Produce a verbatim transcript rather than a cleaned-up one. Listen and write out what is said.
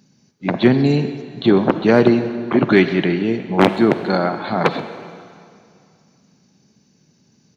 ibyo ni byo byari birwegereye mu buryo bwa hafi